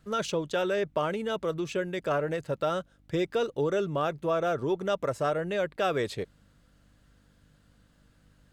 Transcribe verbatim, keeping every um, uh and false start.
ના શૌચાલય પાણીના પ્રદૂષણને કારણે થતાં ફેકલ ઓરલ માર્ગ દ્વારા રોગના પ્રસારણને અટકાવે છે.